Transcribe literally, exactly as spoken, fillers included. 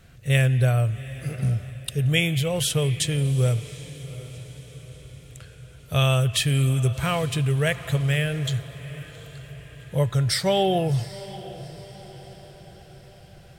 And uh, it means also to uh, uh, to the power to direct, command, or control